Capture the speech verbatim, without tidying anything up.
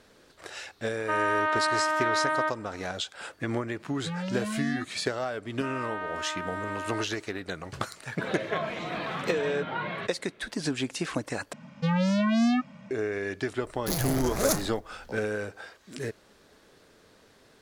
Euh, parce que c'était nos cinquante ans de mariage. Mais mon épouse l'a vu, et cetera. Elle a dit non, non, non, bon, je dis, bon, donc je dis qu'elle est là, non. euh, Est-ce que tous tes objectifs ont été atteints? euh, Développement et tout, enfin disons. Euh,